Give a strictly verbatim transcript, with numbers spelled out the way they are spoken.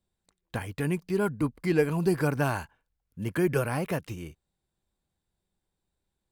टाइटानिकतिर डुब्की लगाउँदै गर्दा निकै डराएका थिए।